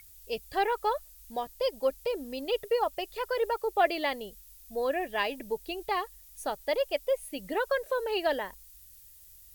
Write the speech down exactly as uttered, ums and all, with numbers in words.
ଏଥରକ ମତେ ଗୋଟେ ମିନିଟ୍ ବି ଅପେକ୍ଷା କରିବାକୁ ପଡ଼ିଲାନି । ମୋର ରାଇଡ୍ ବୁକିଂଟା ସତରେ କେତେ ଶୀଘ୍ର କନଫର୍ମ ହେଇଗଲା!